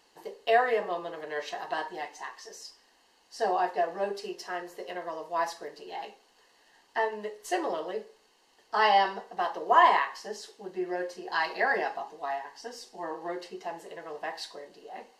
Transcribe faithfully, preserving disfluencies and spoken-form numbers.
the area moment of inertia about the x-axis. So I've got rho t times the integral of y squared dA. And similarly, I m about the y-axis would be rho t I area about the y-axis, or rho t times the integral of x squared dA.